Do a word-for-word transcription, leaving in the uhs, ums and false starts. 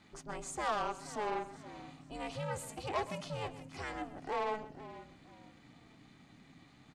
myself. So, you know, he was, he, I think he had kind of uh,